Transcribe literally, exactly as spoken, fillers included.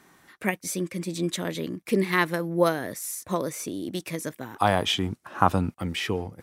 practicing contingent charging can have a worse policy because of that? I actually haven't, I'm sure.